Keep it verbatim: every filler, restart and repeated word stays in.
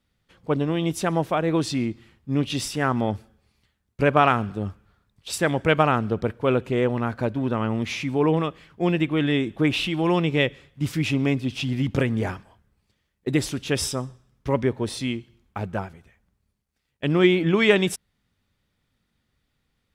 Quando noi iniziamo a fare così, noi ci stiamo preparando, ci stiamo preparando per quello che è una caduta, ma è un scivolone, uno di quelli, quei scivoloni che difficilmente ci riprendiamo. Ed è successo proprio così a Davide. E noi, lui ha iniziato